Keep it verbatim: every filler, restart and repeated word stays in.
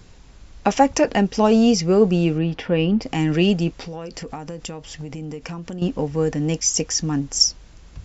Affected employees will be retrained and redeployed to other jobs within the company over the next six months.